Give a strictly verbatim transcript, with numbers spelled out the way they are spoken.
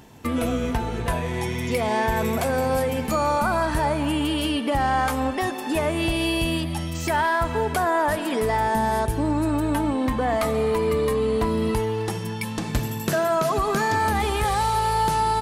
Chàng ơi có hay đàn đứt dây, sao bay lạc bầy.